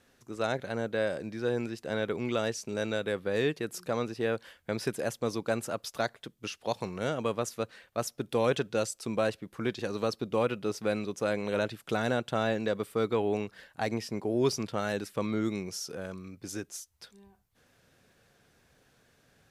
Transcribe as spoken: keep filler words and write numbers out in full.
gesagt, einer der, in dieser Hinsicht einer der ungleichsten Länder der Welt. Jetzt kann man sich ja, wir haben es jetzt erstmal so ganz abstrakt besprochen, ne? Aber was, was bedeutet das zum Beispiel politisch? Also was bedeutet das, wenn sozusagen ein relativ kleiner Teil in der Bevölkerung eigentlich einen großen Teil des Vermögens ähm, besitzt? Ja.